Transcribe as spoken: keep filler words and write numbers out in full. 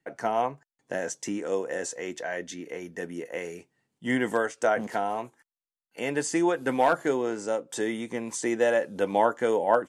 dot com. That's T O S H I G A W A, universe dot com. And to see what DeMarco is up to, you can see that at DeMarco Art